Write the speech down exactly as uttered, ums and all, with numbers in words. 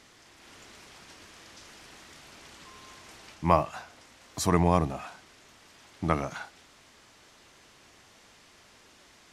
まあそれもあるな。だが